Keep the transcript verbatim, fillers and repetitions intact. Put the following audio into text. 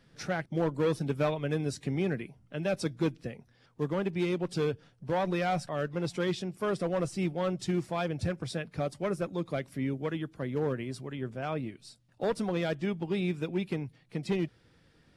attract more growth and development in this community, and that's a good thing. We're going to be able to broadly ask our administration, first, I want to see one, two, five, and ten percent cuts. What does that look like for you? What are your priorities? What are your values? Ultimately, I do believe that we can continue